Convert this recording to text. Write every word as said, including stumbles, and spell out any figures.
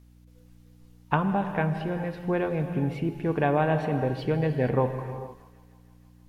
Ambas canciones fueron en principio grabadas en versiones de rock.